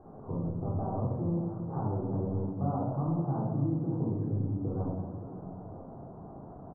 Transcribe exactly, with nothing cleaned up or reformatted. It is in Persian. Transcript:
و براشون تغییرهای مثبت همون ترکیبی که خودشون دوست دارن.